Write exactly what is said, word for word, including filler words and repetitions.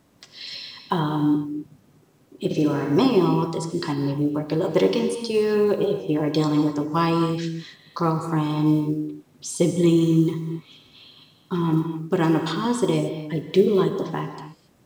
Um, if you are a male, this can kind of maybe work a little bit against you. If you're dealing with a wife, girlfriend, sibling. Um, but on a positive, I do like the fact